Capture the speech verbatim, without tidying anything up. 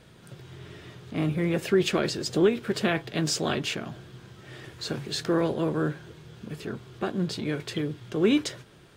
And here you have three choices: delete, protect, and slideshow. So if you scroll over with your button to go to delete,